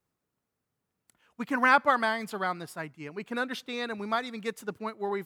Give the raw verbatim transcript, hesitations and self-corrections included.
We can wrap our minds around this idea. We can understand, and we might even get to the point where we